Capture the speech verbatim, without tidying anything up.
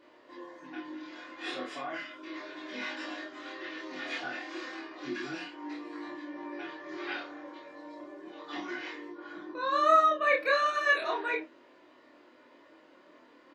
So far? Yeah. Hi. You good? Oh my god! Oh my